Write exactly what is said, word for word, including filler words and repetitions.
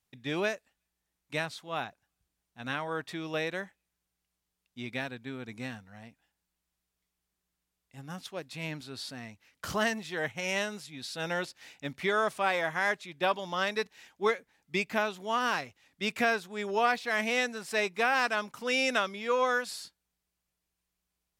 You do it, guess what? An hour or two later, you got to do it again, right? And that's what James is saying. Cleanse your hands, you sinners, and purify your hearts, you double-minded. We're, because why? Because we wash our hands and say, God, I'm clean, I'm yours.